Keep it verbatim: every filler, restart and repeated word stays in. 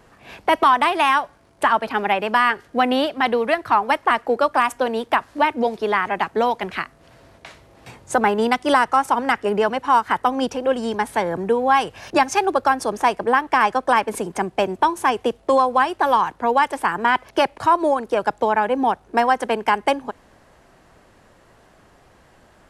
แต่ต่อได้แล้วจะเอาไปทำอะไรได้บ้างวันนี้มาดูเรื่องของแว่นตา Google Glass ตัวนี้กับแวดวงกีฬาระดับโลกกันค่ะสมัยนี้นักกีฬาก็ซ้อมหนักอย่างเดียวไม่พอค่ะต้องมีเทคโนโลยีมาเสริมด้วยอย่างเช่นอุปกรณ์สวมใส่กับร่างกายก็กลายเป็นสิ่งจำเป็นต้องใส่ติดตัวไว้ตลอดเพราะว่าจะสามารถเก็บข้อมูลเกี่ยวกับตัวเราได้หมดไม่ว่าจะเป็นการเต้นหัว